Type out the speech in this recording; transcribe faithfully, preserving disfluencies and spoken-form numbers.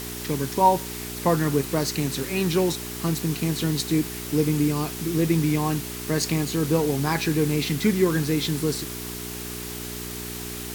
October twelfth. It's partnered with Breast Cancer Angels, Huntsman Cancer Institute, Living Beyond, Living Beyond Breast Cancer. Bill will match your donation to the organizations listed